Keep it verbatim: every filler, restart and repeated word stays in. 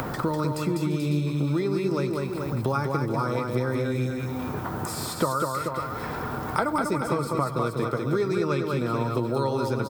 scrolling two D, really like black and white, very stark. I don't want to say post-apocalyptic, but really like, you know, the world is in a